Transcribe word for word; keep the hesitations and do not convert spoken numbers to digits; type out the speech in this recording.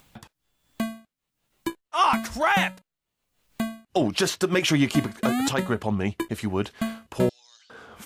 Ah, crap! Oh, just to make sure you keep a, a tight grip on me, if you would. Poor